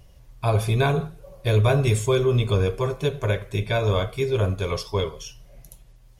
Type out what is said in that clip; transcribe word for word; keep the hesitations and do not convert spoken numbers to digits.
Al final, el bandy fue el único deporte practicado aquí durante los Juegos.